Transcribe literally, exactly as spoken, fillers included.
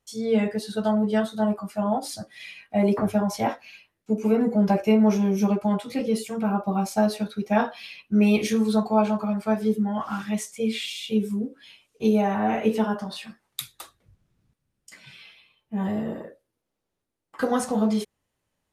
Si, euh, que ce soit dans l'audience ou dans les conférences, euh, les conférencières, vous pouvez nous contacter. Moi, je, je réponds à toutes les questions par rapport à ça sur Twitter. Mais je vous encourage encore une fois vivement à rester chez vous et, euh, et faire attention. Euh, comment est-ce qu'on redéfinit